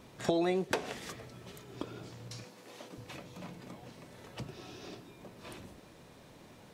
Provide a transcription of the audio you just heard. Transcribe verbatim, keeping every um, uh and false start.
pulling.